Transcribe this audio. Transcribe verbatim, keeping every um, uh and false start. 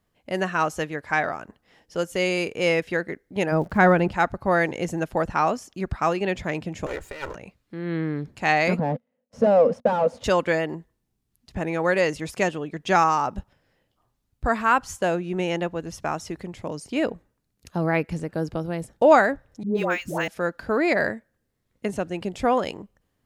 in the house of your Chiron. So let's say if your, you know, Chiron in Capricorn is in the fourth house, you're probably going to try and control your family. Mm. Okay. Okay. So spouse, children, depending on where it is, your schedule, your job. Perhaps, though, you may end up with a spouse who controls you. Oh, right. Because it goes both ways. Or you yeah. might sign for a career in something controlling.